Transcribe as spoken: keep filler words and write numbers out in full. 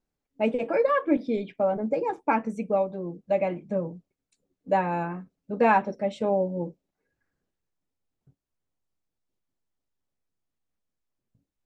Vai ter que acordar, porque, tipo, ela não tem as patas igual do, da, gali- do, da, do gato, do cachorro.